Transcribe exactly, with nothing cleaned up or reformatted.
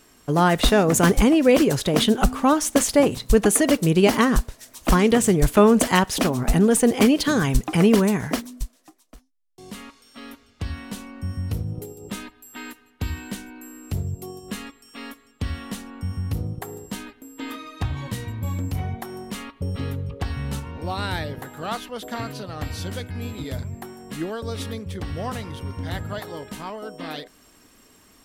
Live shows on any radio station across the state with the Civic Media app. Find us in your phone's app store and listen anytime, anywhere. Live across Wisconsin on Civic Media, you're listening to Mornings with Pat Kreitlow, powered by